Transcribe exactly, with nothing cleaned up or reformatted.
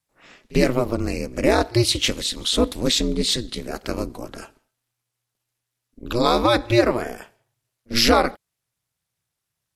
первого ноября тысяча восемьсот восемьдесят девятого года. Глава первая. Жарко.